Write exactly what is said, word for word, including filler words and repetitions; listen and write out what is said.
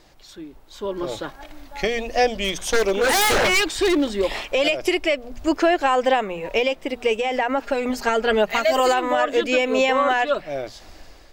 Suyu, su olmazsa. Köyün en büyük sorunu En büyük suyumuz yok. Elektrikle evet. bu köy kaldıramıyor. Elektrikle geldi ama köyümüz kaldıramıyor. Fakir olan var, ödeyemeyen var. Evet.